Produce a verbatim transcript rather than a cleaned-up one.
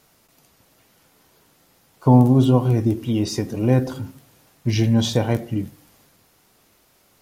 Quand vous aurez déplié cette lettre, je ne serai plus.